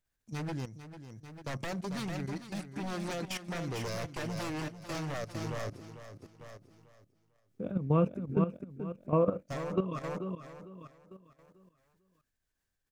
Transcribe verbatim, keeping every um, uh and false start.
Ne bileyim, ne bileyim, ne bileyim. Ya ben dediğim ben gibi ilk gün evden çıkmam böyle ya. Kendi evimden rahat iyi rahat. Mantıklı. Mantıklı. Havada var, havada var.